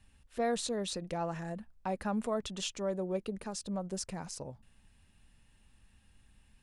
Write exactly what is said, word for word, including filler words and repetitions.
"Fair sir," said Galahad, "I come for to destroy the wicked custom of this castle."